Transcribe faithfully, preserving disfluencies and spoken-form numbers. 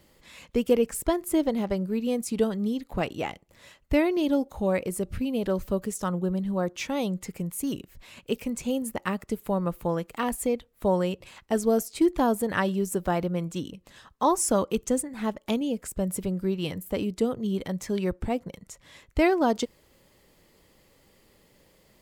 They get expensive and have ingredients you don't need quite yet. Theranatal Core is a prenatal focused on women who are trying to conceive. It contains the active form of folic acid, folate, as well as two thousand I U s of vitamin D. Also, it doesn't have any expensive ingredients that you don't need until you're pregnant. Theralogic